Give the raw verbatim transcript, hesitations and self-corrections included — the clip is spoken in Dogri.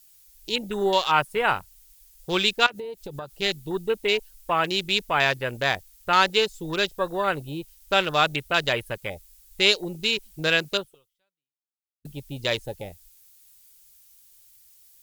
हिंदुएं आसेआ होलिका दे चबक्खै दुद्ध ते पानी बी पाया जंदा ऐ तां जे सूरज भगवान गी धन्नवाद दित्ता जाई सकै ते उं'दी नरंतर सुरक्षा दी मेद कीती जाई सकै।